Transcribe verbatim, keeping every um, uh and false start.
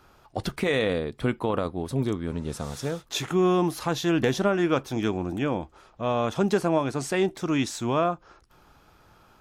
어떻게 될 거라고 송재우 위원은 예상하세요? 지금 사실 내셔널리그 같은 경우는요. 어, 현재 상황에서 세인트루이스와